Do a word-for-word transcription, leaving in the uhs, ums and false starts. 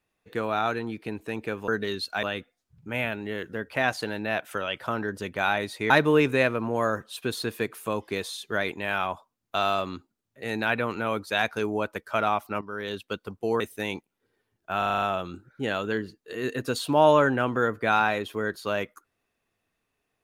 go out and you can think of it is I like, man, they're, they're casting a net for like hundreds of guys here. I believe they have a more specific focus right now. Um, and I don't know exactly what the cutoff number is, but the board, I think, um, you know, there's, it's a smaller number of guys where it's like,